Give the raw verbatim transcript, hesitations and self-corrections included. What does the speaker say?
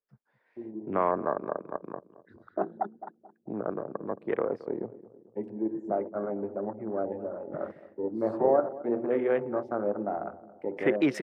No, no, no, no, no, no. No, no, no, no quiero eso yo. Exactamente, estamos iguales, la verdad. Lo Sí. mejor, pienso yo, es no saber nada. Que Sí, quede y,